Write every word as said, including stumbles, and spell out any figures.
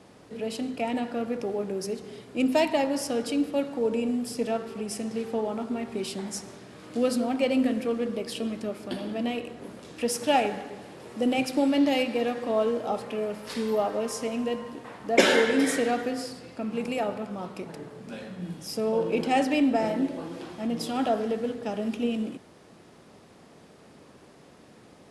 Depression can occur with overdosage. In fact, I was searching for codeine syrup recently for one of my patients who was not getting control with dextromethorphan. And when I prescribed, the next moment I get a call after a few hours saying that that codeine syrup is completely out of market. So it has been banned and it's not available currently in